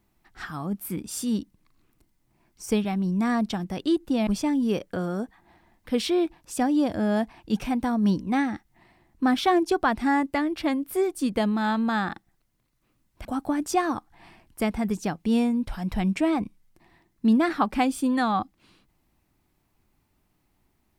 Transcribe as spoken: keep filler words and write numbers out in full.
好仔细。虽然米娜长得一点不像野鹅，可是小野鹅一看到米娜，马上就把她当成自己的妈妈。呱呱叫，在她的脚边团团转。米娜好开心哦。